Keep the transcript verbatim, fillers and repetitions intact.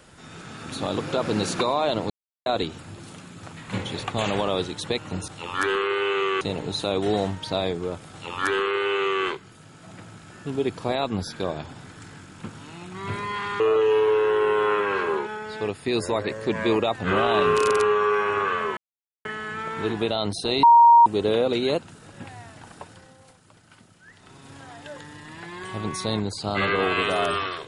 So I looked up in the sky and it was cloudy, which is kind of what I was expecting. And it was so warm, so uh, a little bit of cloud in the sky. Sort of feels like it could build up and rain. A little bit unseasoned, a little bit early yet. Haven't seen the sun at all today.